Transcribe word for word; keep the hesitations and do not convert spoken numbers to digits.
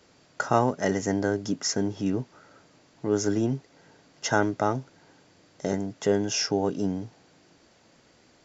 Carl Alexander Gibson Hill Rosaline Chan Pang and Zeng Shouyin